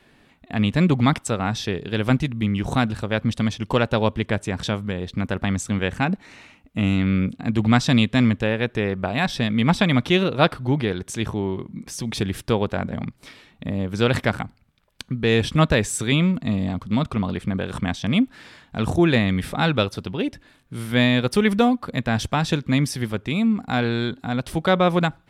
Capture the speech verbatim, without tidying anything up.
אני אתן דוגמה קצרה שרלוונטית במיוחד לחוויית משתמש של כל אתר או אפליקציה עכשיו בשנת אלפיים עשרים ואחת. הדוגמה שאני אתן מתארת בעיה שממה שאני מכיר רק גוגל הצליחו סוג של לפתור אותה עד היום. וזה הולך ככה. בשנות ה-עשרים הקודמות, כלומר לפני בערך מאה שנים, הלכו למפעל בארצות הברית ורצו לבדוק את ההשפעה של תנאים סביבתיים על, על התפוקה בעבודה.